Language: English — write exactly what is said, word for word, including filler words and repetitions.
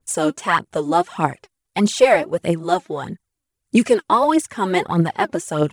So tap the love heart and share it with a loved one. You can always comment on the episode